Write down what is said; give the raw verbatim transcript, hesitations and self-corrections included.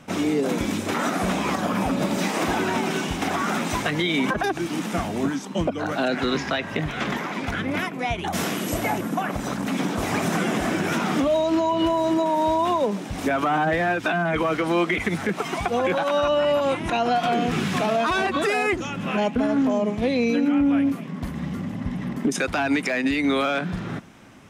Yeah. Anjing. Ah, terus like-nya. I'm not ready. Stay put. Lo lo lo lo. Gak bahaya, ah, gua gebukin. Lo kalau kalau anjing. Not for me. Bisa tanik anjing gua.